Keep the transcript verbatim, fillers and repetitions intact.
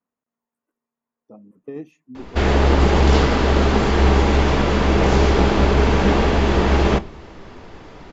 Tanmateix, no